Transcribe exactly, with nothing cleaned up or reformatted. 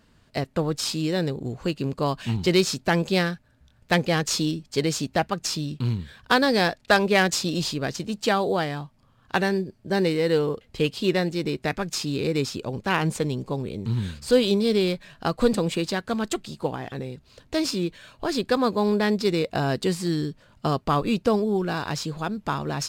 诶都市，咱有火金菇，一个是东京。东京市，一个是台北市。嗯，啊，那个东京市伊是嘛是伫郊外哦。啊，咱咱的迄个提起咱这个台北市的迄个是王大安森林公园。嗯，所以因迄个呃昆虫学家感觉足奇怪安尼。但是我是感觉讲咱这个呃就是呃保育动物啦，还是环保啦，